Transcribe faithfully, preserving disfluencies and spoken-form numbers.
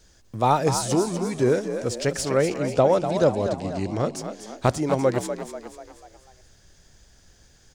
war es so müde, dass Jackson Ray ihm dauernd Widerworte gegeben hat, hatte ihn nochmal gefragt.